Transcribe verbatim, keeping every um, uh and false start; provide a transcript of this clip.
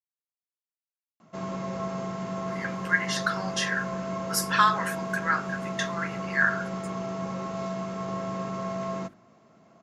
British culture was powerful throughout the Victorian era.